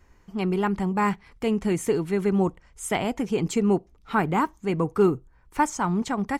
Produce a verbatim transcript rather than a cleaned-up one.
Ngày mười lăm tháng ba, kênh Thời sự vê o vê một sẽ thực hiện chuyên mục Hỏi đáp về bầu cử, phát sóng trong các